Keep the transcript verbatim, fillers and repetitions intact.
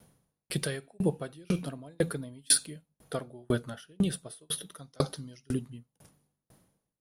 Китай и Куба поддерживают нормальные экономические, торговые отношения и способствуют контактам между людьми.